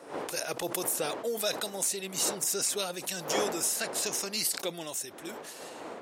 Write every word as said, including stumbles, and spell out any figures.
À propos de ça, on va commencer l'émission de ce soir avec un duo de saxophonistes comme on n'en sait plus.